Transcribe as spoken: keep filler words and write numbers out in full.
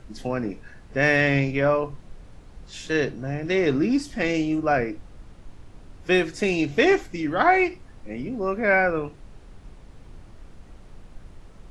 twenty. Dang, yo. Shit, man. They at least paying you like fifteen fifty, right? And you look at them.